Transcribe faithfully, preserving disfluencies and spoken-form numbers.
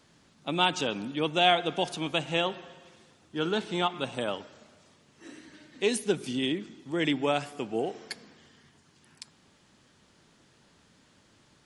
Imagine you're there at the bottom of a hill. You're looking up the hill. Is the view really worth the walk?